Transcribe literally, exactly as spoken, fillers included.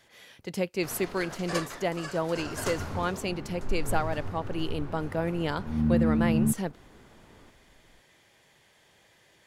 Detective Superintendent Danny Doherty says crime scene detectives are at a property in Bungonia where the remains have